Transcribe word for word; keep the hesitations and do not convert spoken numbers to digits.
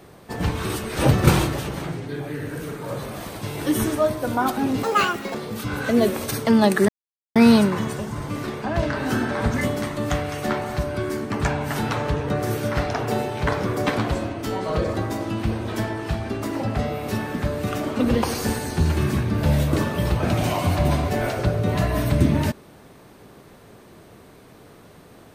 This is like the mountain and the and the green. Look at this.